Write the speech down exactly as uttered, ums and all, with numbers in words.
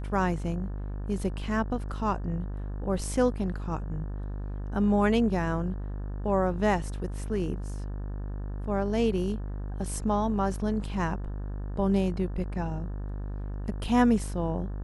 soft rising is a cap of cotton or silken cotton, a morning gown, or a vest with sleeves. For a lady, a small muslin cap, bonnet du Pical, a camisole,